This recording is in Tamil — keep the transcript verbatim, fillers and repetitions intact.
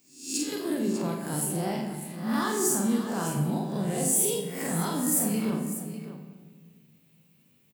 சிட்டுக்குருவி பாட்காஸ்ட்ல நானும் சம்யுக்தாவும் ஒரு சீக்கிரமா வந்து சந்திக்கிறோம்.